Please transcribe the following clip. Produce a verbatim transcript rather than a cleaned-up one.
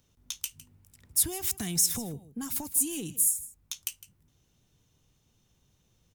twelve times four na forty-eight.